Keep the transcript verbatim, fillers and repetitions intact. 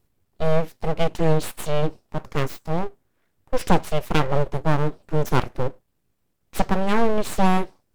I w drugiej części podcastu puszczę Ci fragment tego koncertu. Przypomniało mi się